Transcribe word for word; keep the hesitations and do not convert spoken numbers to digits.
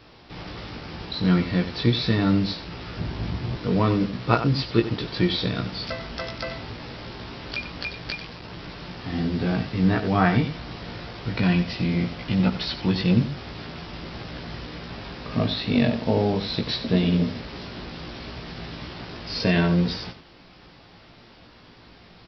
So now we have two sounds, the one button split into two sounds. And uh, in that way we're going to end up splitting across here all sixteen sounds